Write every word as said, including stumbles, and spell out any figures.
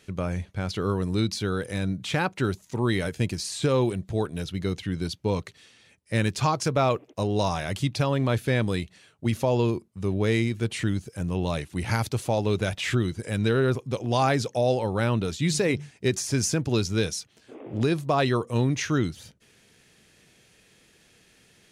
by Pastor Erwin Lutzer. And chapter three, I think, is so important as we go through this book. And it talks about a lie. I keep telling my family, we follow the way, the truth, and the life. We have to follow that truth. And there are the lies all around us. You say it's as simple as this: live by your own truth